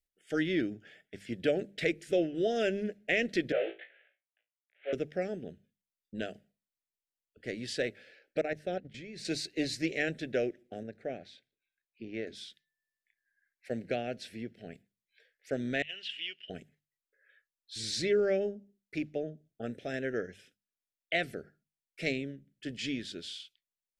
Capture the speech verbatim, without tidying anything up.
for you if you don't take the one antidote for the problem. No. Okay, you say, but I thought Jesus is the antidote on the cross. He is. From God's viewpoint. From man's viewpoint, zero people on planet Earth ever came to Jesus